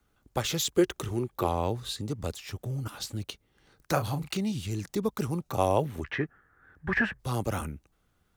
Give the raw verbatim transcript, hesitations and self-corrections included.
پشس پیٹھ کرہُن کاو سٕندِ بدشگون آسنٕکہِ توہُم كِنہِ ییلہِ تہِ بہٕ کرہُن کاو وُچھہِ ، بہٕ چھُس بامبران ۔